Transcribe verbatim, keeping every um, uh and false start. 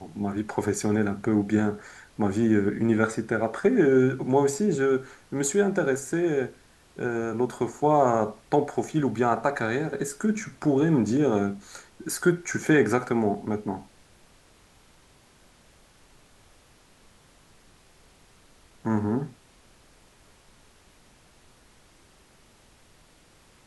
ma vie professionnelle un peu ou bien ma vie euh, universitaire. Après, euh, moi aussi, je, je me suis intéressé euh, l'autre fois à ton profil ou bien à ta carrière. Est-ce que tu pourrais me dire euh, ce que tu fais exactement maintenant? Mhm.